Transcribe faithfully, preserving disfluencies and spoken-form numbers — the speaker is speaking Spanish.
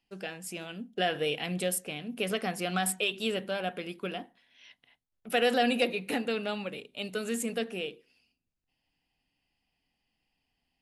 su canción, la de I'm Just Ken, que es la canción más X de toda la película, pero es la única que canta un hombre. Entonces siento que